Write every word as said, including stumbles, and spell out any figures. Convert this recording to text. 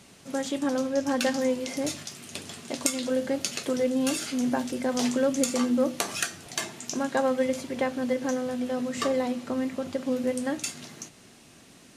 পাশে ভালোভাবে ভাজা হয়ে গেছে। এখন এগুলোকে তুলে নিয়ে আমি বাকি কাবাবগুলো ভেজে নেব। আমার কাবাবের রেসিপিটা আপনাদের ভালো লাগলে অবশ্যই লাইক কমেন্ট করতে ভুলবেন না।